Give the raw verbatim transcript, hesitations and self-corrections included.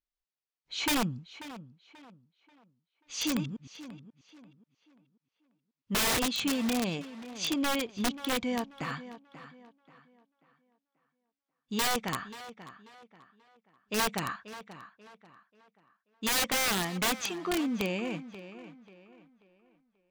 쉰, 신, 나의 쉰에 신을 믿게 되었다. 얘가, 애가, 얘가 내 친구인데